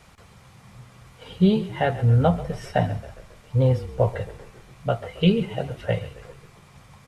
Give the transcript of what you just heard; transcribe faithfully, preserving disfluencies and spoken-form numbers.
He had not a cent in his pocket, but he had faith.